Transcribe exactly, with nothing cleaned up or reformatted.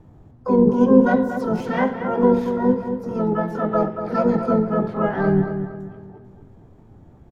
Im Gegensatz zur Schlafbrunnen schrumpft sie im Wasser bei keiner Temperatur ein.